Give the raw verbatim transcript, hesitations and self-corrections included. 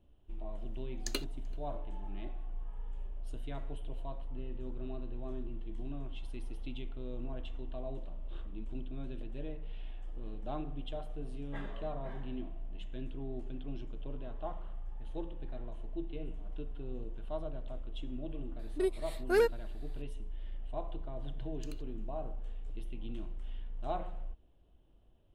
A avut două execuții foarte bune, să fie apostrofat de, de o grămadă de oameni din tribună și să-i se strige că nu are ce căuta la UTA. Din punctul meu de vedere, Dan Gubici astăzi chiar a avut ghinion. Deci pentru, pentru un jucător de atac, efortul pe care l-a făcut el, atât pe faza de atac, cât și modul în care s-a apărat, modul în care a făcut pressing, faptul că a avut două juturi în bară, este ghinion. Dar